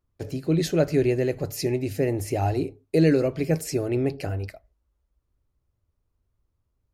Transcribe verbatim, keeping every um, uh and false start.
Articoli sulla teoria delle equazioni differenziali e le loro applicazioni in meccanica.